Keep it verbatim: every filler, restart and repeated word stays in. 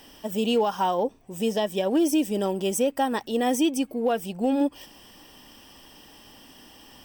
Adhiriwa hao, visa vya wizi vinaongezeka na inazidi kuwa vigumu